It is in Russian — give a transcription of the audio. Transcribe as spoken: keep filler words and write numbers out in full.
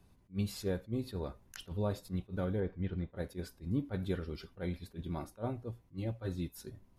Миссия отметила, что власти не подавляют мирные протесты ни поддерживающих правительство демонстрантов, ни оппозиции.